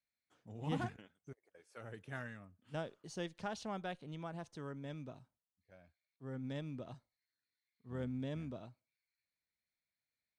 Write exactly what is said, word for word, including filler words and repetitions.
What? Yeah. Okay, sorry, carry on. No, so if you cast your mind back, and you might have to remember. Okay. Remember. Remember.